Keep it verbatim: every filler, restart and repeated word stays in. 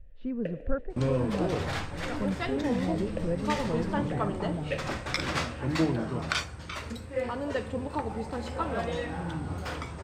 She was a perfect mother. When Susan had it good and 식감인데? 전복이죠. 아는데 전복하고 비슷한 식감이야.